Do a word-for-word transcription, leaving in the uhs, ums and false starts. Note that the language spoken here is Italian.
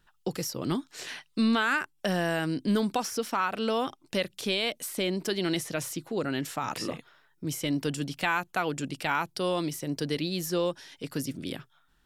o che sono, ma ehm, non posso farlo perché sento di non essere al sicuro nel farlo. Sì. Mi sento giudicata o giudicato, mi sento deriso e così via.